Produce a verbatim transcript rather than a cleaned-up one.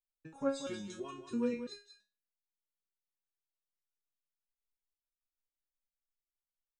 Questions one to eight.